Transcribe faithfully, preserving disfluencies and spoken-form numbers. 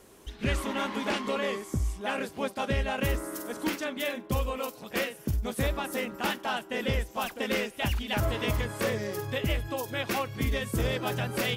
Resonando y dándoles la respuesta de la red. Escuchen bien todos los josés, no se pasen tantas teles, pasteles, que aquí las te déjense. De esto mejor pídense, váyanse.